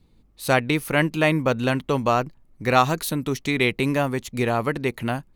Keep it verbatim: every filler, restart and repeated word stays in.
ਸਾਡੀ front line ਬਦਲਣ ਤੋਂ ਬਾਅਦ ਗ੍ਰਾਹਕ ਸੰਤੁਸ਼ਟੀ ਰੇਟਿੰਗਾਂ ਵਿੱਚ ਗਿਰਾਵਟ ਦੇਖਣਾ